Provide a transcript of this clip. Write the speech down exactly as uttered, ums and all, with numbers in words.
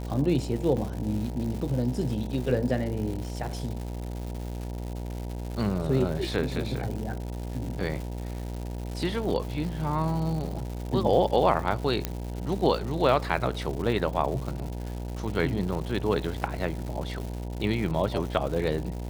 团队协作嘛，你你不可能自己一个人在那里瞎踢。嗯，所以是是是，不太一样。对，其实我平常我偶偶尔还会，如果如果要谈到球类的话，我可能出去运动最多也就是打一下羽毛球，因为羽毛球找的人